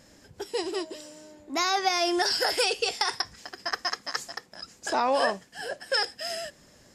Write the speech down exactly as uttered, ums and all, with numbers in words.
Dai về anh nói. Sao ạ?